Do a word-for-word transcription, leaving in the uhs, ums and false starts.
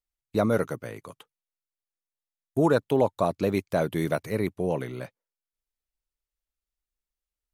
ja mörköpeikot. Uudet tulokkaat levittäytyivät eri puolille.